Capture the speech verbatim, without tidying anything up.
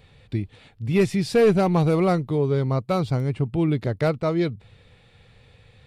dieciséis damas de blanco de Matanza han hecho pública carta abierta